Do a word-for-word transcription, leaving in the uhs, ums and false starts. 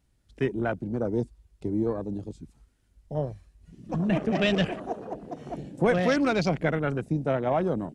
Usted, la primera vez que vio a doña Josefa. Oh, una estupenda. ¿Fue, pues, ¿Fue en una de esas carreras de cinta a caballo o no?